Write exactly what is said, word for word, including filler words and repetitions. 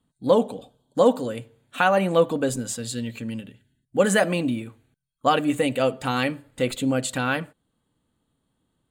Local. Locally. Highlighting local businesses in your community. What does that mean to you? A lot of you think, oh, time takes too much time.